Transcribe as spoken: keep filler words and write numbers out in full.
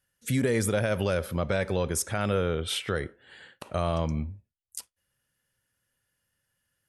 few days that I have left, my backlog is kind of straight. Um,